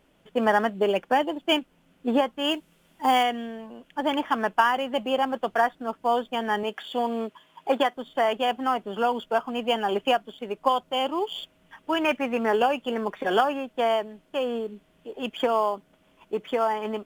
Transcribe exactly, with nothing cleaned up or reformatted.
σήμερα με την τηλεκπαίδευση, γιατί ε, δεν είχαμε πάρει, δεν πήραμε το πράσινο φως για να ανοίξουν ε, για, τους, ε, για ευνόητους λόγους που έχουν ήδη αναλυθεί από τους ειδικότερους, που είναι επιδημιολόγοι και λοιμοξιολόγοι και, και οι, οι πιο, οι πιο